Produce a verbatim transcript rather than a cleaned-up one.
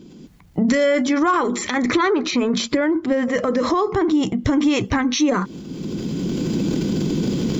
The droughts and climate change turned the, the, the whole Pangaea.